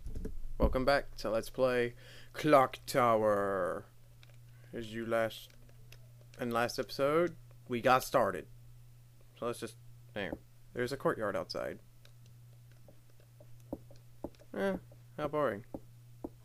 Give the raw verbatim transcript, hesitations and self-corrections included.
Welcome back to Let's Play Clock Tower. As you last in last episode, we got started. So let's just there. There's a courtyard outside. Eh, how boring.